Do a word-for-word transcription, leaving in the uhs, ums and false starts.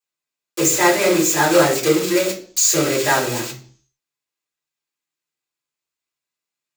Está realizado al temple sobre tabla.